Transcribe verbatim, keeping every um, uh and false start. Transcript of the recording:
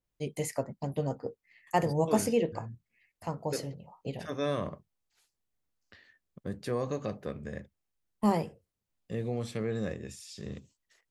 じですかね、なんとなく。あ、でも若すぎるか。観光するには。いろいろ。ただ、めっちゃ若かったんで、はい。英語も喋れないですし、